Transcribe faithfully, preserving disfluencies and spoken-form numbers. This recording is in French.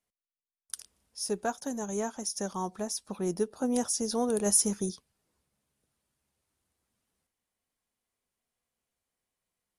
Ce partenariat restera en place pour les deux premières saisons de la série.